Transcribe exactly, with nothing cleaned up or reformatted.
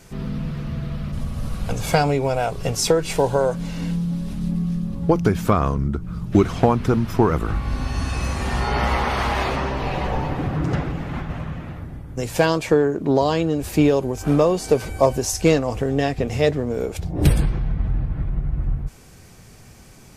And the family went out and searched for her. What they found would haunt them forever. They found her lying in the field with most of, of the skin on her neck and head removed.